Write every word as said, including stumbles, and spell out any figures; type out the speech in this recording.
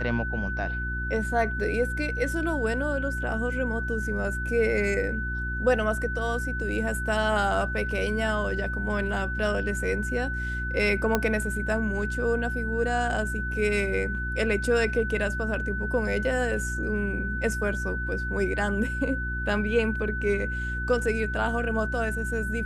extremo como tal. Exacto, y es que eso es lo bueno de los trabajos remotos y más que, bueno, más que todo si tu hija está pequeña o ya como en la preadolescencia, eh, como que necesitan mucho una figura, así que el hecho de que quieras pasar tiempo con ella es un esfuerzo pues muy grande también porque conseguir trabajo remoto a veces es difícil.